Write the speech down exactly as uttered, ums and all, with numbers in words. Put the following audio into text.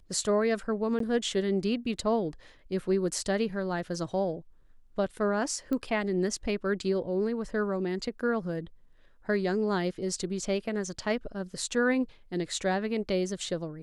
The story of her womanhood should indeed be told if we would study her life as a whole. But for us, who can in this paper deal only with her romantic girlhood, her young life is to be taken as a type of the stirring and extravagant days of chivalry.